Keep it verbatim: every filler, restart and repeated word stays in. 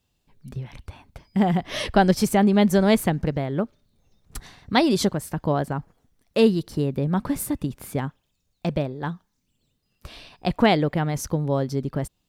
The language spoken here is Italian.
Divertente. Quando ci siamo di mezzo noi è sempre bello. Ma gli dice questa cosa e gli chiede: ma questa tizia è bella? È quello che a me sconvolge di questa.